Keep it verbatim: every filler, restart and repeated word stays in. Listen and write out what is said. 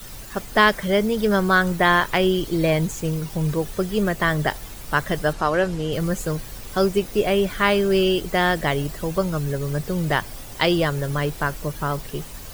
ꯍꯞꯇꯥ ꯈꯔꯅꯤꯒꯤ ꯃꯃꯥꯡꯗ ꯑꯩ ꯂꯦꯟꯁꯤꯡ ꯍꯣꯡꯗꯣꯛꯄꯒꯤ ꯃꯇꯥꯡꯗ ꯄꯥꯈꯠꯄ ꯐꯥꯎꯔꯝꯃꯤ ꯑꯃꯁꯨꯡ ꯍꯧꯖꯤꯛꯇꯤ ꯑꯩ ꯍꯥꯏꯋꯦꯗ ꯒꯥꯔꯤ ꯊꯧꯕ ꯉꯝꯂꯕ ꯃꯇꯨꯡꯗ ꯑꯩ ꯌꯥꯝꯅ ꯃꯥꯏꯄꯥꯛꯄ ꯐꯥꯎꯈꯤ꯫